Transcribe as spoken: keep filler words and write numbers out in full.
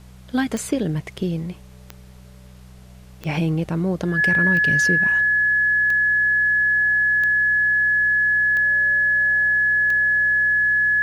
Laita silmät kiinni ja hengitä muutaman kerran oikein syvään.